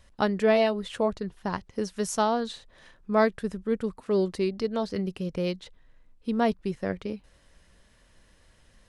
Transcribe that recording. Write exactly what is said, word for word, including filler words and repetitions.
Andrea was short and fat. His visage, marked with brutal cruelty, did not indicate age. He might be thirty.